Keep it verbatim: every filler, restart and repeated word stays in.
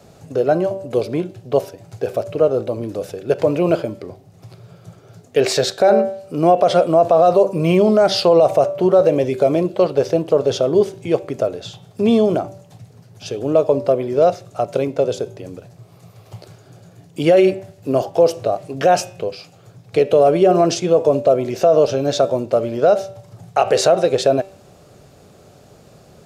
del año dos mil doce, de facturas del dos mil doce. Les pondré un ejemplo. El SESCAN no ha, pasado, no ha pagado ni una sola factura de medicamentos de centros de salud y hospitales. Ni una, según la contabilidad a treinta de septiembre. Y ahí nos consta gastos que todavía no han sido contabilizados en esa contabilidad, a pesar de que se han